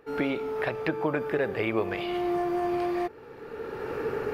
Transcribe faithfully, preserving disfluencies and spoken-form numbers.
கற்றுக் கொடுக்கிற தெய்வமே,